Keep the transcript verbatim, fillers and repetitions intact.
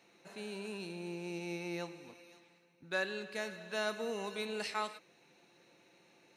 بل كذبوا بالحق